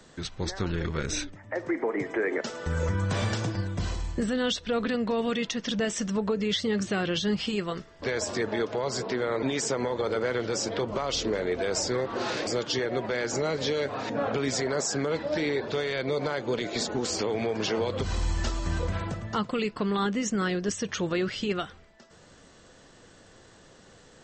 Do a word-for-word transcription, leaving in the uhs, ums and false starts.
uspostavljaju veze. Za naš program govori četrdesetdvogodišnjak zaražen H I V-om. Test je bio pozitivan, nisam mogao da verujem da se to baš meni desilo. Znači jedno beznađe, blizina smrti, to je jedno od najgorih iskustva u mom životu. A koliko mladi znaju da se čuvaju H I V-a?